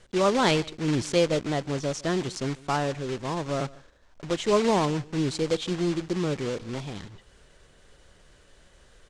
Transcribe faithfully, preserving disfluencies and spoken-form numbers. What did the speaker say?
You are right when you say that Mademoiselle Stangerson fired her revolver, but you are wrong when you say that she wounded the murderer in the hand.